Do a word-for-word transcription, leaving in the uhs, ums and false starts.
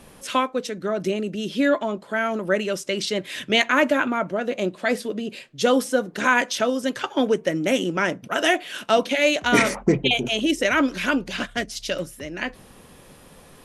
Talk with your girl, Danny B, here on Crown Radio Station. Man, I got my brother in Christ with me, Joseph God Chosen. Come on with the name, my brother. Okay. Um, and, and he said, I'm, I'm God's chosen. Not